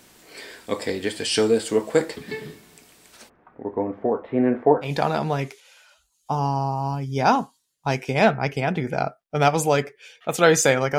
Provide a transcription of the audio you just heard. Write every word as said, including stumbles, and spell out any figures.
Okay, just to show this real quick, we're going fourteen and fourteen on it. I'm like, uh, yeah, I can, I can do that. And that was like, that's what I was saying. Like,